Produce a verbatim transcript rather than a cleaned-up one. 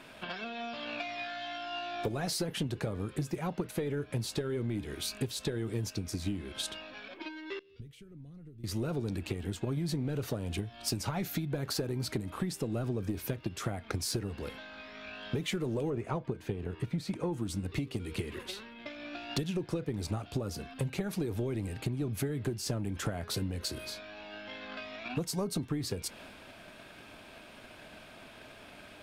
The last section to cover is the output fader and stereo meters, if stereo instance is used. Make sure to monitor these level indicators while using Metaflanger, since high feedback settings can increase the level of the affected track considerably. Make sure to lower the output fader if you see overs in the peak indicators. Digital clipping is not pleasant, and carefully avoiding it can yield very good sounding tracks and mixes. Let's load some presets.